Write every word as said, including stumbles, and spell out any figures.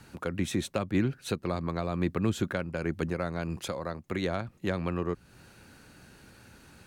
Kondisi stabil setelah mengalami penusukan dari penyerangan seorang pria yang menurut